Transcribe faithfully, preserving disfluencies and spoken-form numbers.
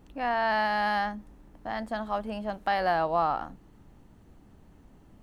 แกแฟนฉันเขาทิ้งฉันไปแล้วอ่ะ